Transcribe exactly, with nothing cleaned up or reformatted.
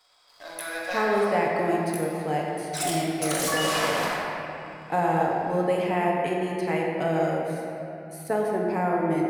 How is that going to reflect in their adulthood? Uh, will they have any type of self-empowerment